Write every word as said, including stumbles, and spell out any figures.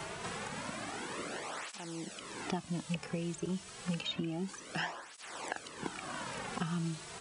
I'm definitely crazy, like she is. um,